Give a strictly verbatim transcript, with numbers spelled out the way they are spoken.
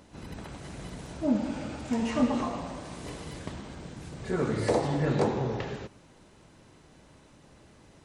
嗯，反正唱不好。这个比实际练不够。